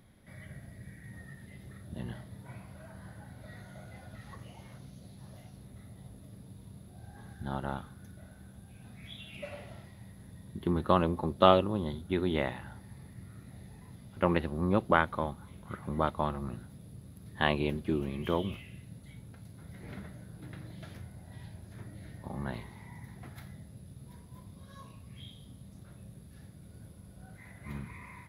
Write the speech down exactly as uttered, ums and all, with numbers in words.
Ayan na. Nó đó. Chứ mấy con này cũng còn tơ đúng không nhỉ, chưa có già. Trong đây thì cũng nhốt ba con, còn ba con trong này. Hai kia nó chưa trốn. Con này.